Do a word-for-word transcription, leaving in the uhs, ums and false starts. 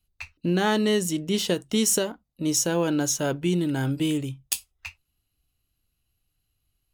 Nane zidisha tisa ni sawa na sabini na mbili.